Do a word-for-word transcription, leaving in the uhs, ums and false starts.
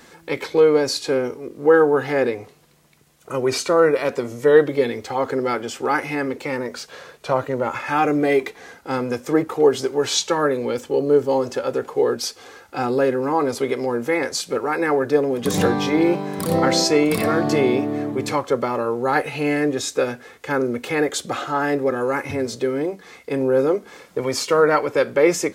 a clue as to where we're heading. Uh, we started at the very beginning talking about just right hand mechanics, talking about how to make um, the three chords that we're starting with. We'll move on to other chords uh, later on as we get more advanced, but right now we're dealing with just our G, our C, and our D. We talked about our right hand, just the kind of the mechanics behind what our right hand's doing in rhythm. Then we started out with that basic